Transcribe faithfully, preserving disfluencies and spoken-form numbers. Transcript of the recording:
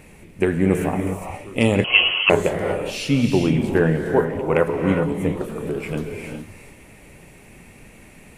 They're unified. And that she believes very important, whatever we don't think of her vision.